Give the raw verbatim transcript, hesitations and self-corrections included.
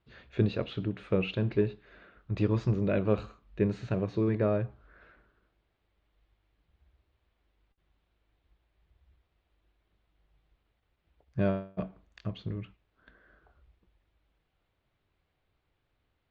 Finde ich absolut verständlich. Und die Russen sind einfach, denen ist es einfach so egal. Ja, absolut.